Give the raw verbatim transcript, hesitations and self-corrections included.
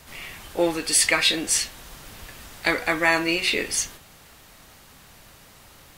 all the discussions ar- around the issues.